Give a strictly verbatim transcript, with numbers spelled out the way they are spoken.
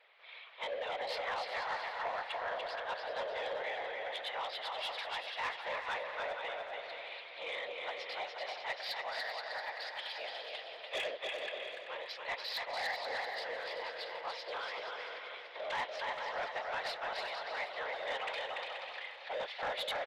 And notice how there are four terms of the memory, which tells us just right back there by moving. And let's take this x squared or x cubed. When it's x squared, we're in nine x plus nine. And let's rub it by splitting it right down the middle. For the first term,